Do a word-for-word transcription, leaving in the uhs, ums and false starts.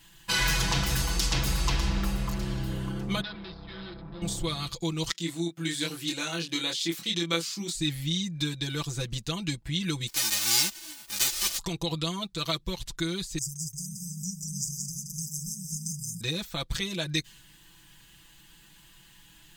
Madame, messieurs, bonsoir. Au Nord Kivu, plusieurs villages de la chefferie de Bachou se vident de leurs habitants depuis le week-end dernier. Des sources concordantes rapportent que c'est après la découverte